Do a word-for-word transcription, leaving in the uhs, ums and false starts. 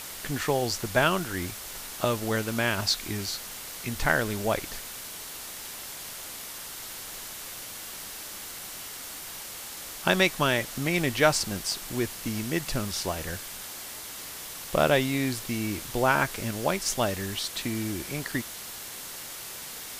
controls the boundary of where the mask is entirely white. I make my main adjustments with the midtone slider, but I use the black and white sliders to increase